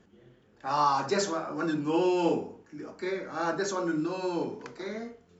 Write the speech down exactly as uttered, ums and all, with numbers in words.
Ah, just want, want to know. Okay. Ah, just want to know. Okay.